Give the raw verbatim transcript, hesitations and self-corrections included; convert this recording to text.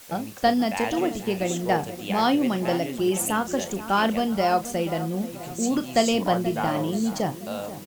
ತನ್ನ ಚಟುವಟಿಕೆಗಳಿಂದ ವಾಯುಮಂಡಲಕ್ಕೆ ಸಾಕಷ್ಟು ಕಾರ್ಬನ್ ಡೈಆಕ್ಸೈಡ್ ಅನ್ನು ಊಡುತ್ತಲೇ ಬಂದಿದ್ದಾನೆ ನಿಜ.